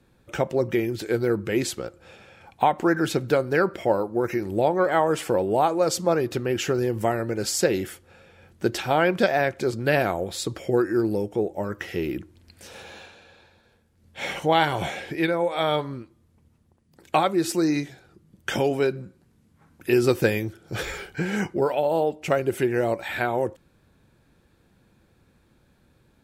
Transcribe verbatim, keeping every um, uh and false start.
a couple of games in their basement. Operators have done their part, working longer hours for a lot less money to make sure the environment is safe. The time to act is now. Support your local arcade. Wow. You know, um, obviously, COVID is a thing. We're all trying to figure out how